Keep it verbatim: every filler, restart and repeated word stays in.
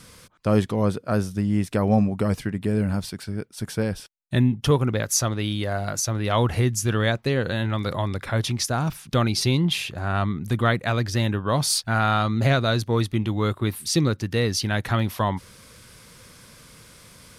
those guys, as the years go on, will go through together and have success. And talking about some of the uh, some of the old heads that are out there and on the on the coaching staff, Donnie Singe, um, the great Alexander Ross, um, how those boys been to work with, similar to Des, you know, coming from